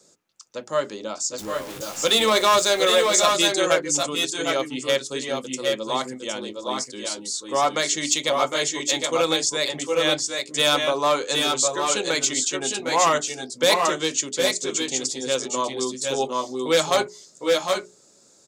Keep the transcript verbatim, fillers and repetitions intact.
They probably beat us. They probably beat us. But anyway, guys, I'm going to wrap this up here. Do hope you enjoyed this video. If you have, please remember to leave a like. If you haven't, please do subscribe. Make sure you check out my Facebook and Twitter links that can be found down below in the description. Make sure you tune in tomorrow. Back to Virtual Tennis, Virtual Tennis two thousand nine World Tour. We hope, we hope.